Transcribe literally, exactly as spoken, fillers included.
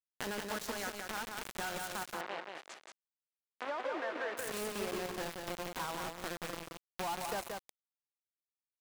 And unfortunately, our past does happen. We all remember seeing the Olympic hour walked up